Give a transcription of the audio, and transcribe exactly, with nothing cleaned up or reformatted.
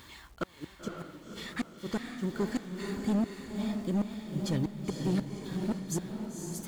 Ở hai số tòa chung cư khác thì cái trở nên tinh vi hấp dẫn